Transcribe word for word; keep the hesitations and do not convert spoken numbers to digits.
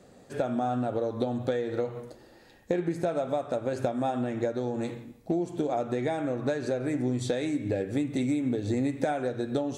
Questa manna pro Don Pedro. Er bi stata fatta questa manna in Gadoni, custo a deganor dais arrivo in Saida e venti gimbes in Italia de Don